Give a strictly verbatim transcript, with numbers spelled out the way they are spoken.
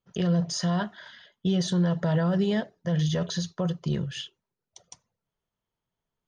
i l'atzar i és una paròdia dels jocs esportius.